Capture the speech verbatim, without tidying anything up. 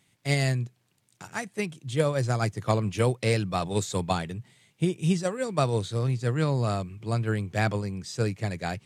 And I think Joe, as I like to call him, Joe El Baboso Biden, he, he's a real baboso. He's a real um, blundering, babbling, silly kind of guy.